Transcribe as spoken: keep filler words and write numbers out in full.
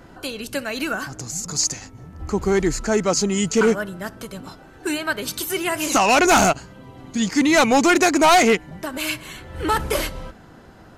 っている人がいるわ。あと少しでここより深い場所に行ける。泡になってでも上まで引きずり上げる。触るな。陸には戻りたくない。ダメ、待って。